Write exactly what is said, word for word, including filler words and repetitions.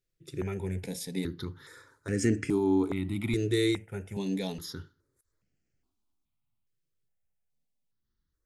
ti rimangono impresse dentro. Ad esempio, eh, dei Green Day, ventuno Guns.